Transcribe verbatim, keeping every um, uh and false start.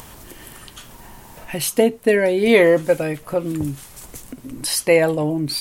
I stayed there a year, but I couldn't stay alone.